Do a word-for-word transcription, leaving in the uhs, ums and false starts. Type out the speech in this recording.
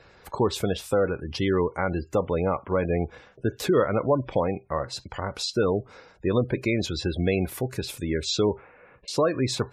Of course, finished third at the Giro and is doubling up, riding the Tour. And at one point, or perhaps still, the Olympic Games was his main focus for the year. So slightly surprised